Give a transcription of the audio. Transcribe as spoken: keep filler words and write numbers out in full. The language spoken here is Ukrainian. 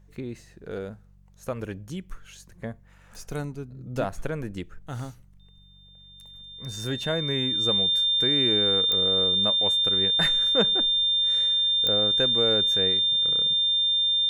якийсь е, Standard Deep, щось таке. Stranded Deep? Да, Stranded Deep. Ага. Звичайний замут. Ти е, на острові. В тебе цей... Е,